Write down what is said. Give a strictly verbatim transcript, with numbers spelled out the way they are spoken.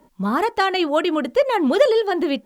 மாரத்தானை ஓடி முடித்து நான் முதலில் வந்துவிட்டேன்.